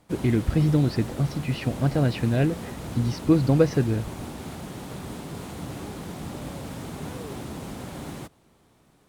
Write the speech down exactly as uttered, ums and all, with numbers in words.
est le président de cette institution internationale qui dispose d'ambassadeurs.